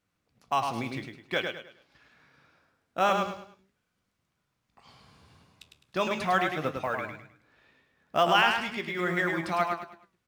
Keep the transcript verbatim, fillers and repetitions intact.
Awesome, me too. Good. Good. Um, don't be tardy for the party. Uh, last week, if you were here, we talked